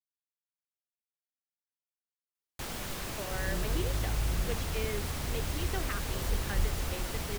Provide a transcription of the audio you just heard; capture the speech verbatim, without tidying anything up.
for Magneto, which is makes me so happy because it's basically